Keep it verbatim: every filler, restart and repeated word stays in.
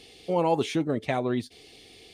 want all the sugar and calories.